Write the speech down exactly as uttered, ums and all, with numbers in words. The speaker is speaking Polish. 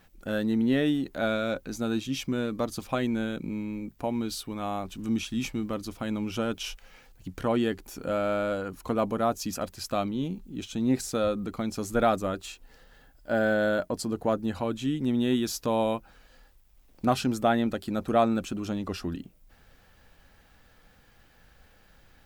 Niemniej e, znaleźliśmy bardzo fajny m, pomysł na, czy wymyśliliśmy bardzo fajną rzecz, taki projekt e, w kolaboracji z artystami. Jeszcze nie chcę do końca zdradzać, e, o co dokładnie chodzi. Niemniej jest to naszym zdaniem takie naturalne przedłużenie koszuli.